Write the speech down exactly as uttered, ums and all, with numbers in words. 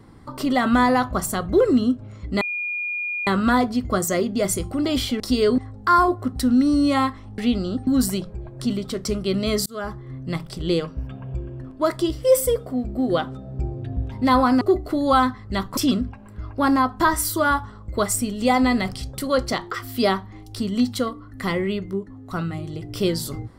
kila mara kwa sabuni na, na maji kwa zaidi ya sekunde ishirini au kutumia rini uzi kilichotengenezwa na kileo. Wakihisi kuugua na wanakukua na kutin, wanapaswa kuwasiliana na kituo cha afya kilicho karibu kwa maelekezo.